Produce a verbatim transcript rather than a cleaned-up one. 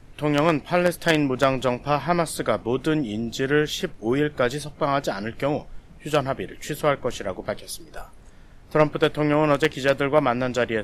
대통령은 팔레스타인 무장정파 하마스가 모든 인질을 십오 일까지 석방하지 않을 경우 휴전 합의를 취소할 것이라고 밝혔습니다. 트럼프 대통령은 어제 기자들과 만난 자리에